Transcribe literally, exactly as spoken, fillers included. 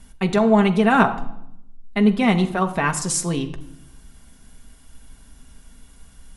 I don't want to get up." And again he fell fast asleep.